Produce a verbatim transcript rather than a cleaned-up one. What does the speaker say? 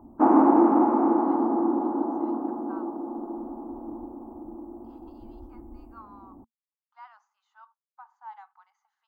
Y dije así como, claro, si yo pasara por ese